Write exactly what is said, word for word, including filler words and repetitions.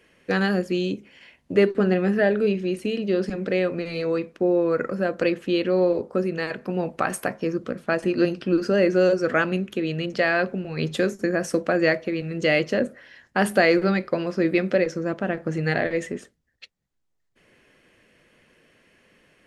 ganas así de ponerme a hacer algo difícil, yo siempre me voy por, o sea, prefiero cocinar como pasta, que es súper fácil, o incluso de esos ramen que vienen ya como hechos, de esas sopas ya que vienen ya hechas. Hasta eso me como, soy bien perezosa para cocinar a veces.